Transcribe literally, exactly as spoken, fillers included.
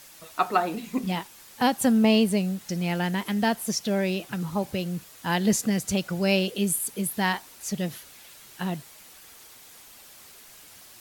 applying. Yeah, that's amazing, Daniela. And, and that's the story I'm hoping uh, listeners take away is, is that sort of uh,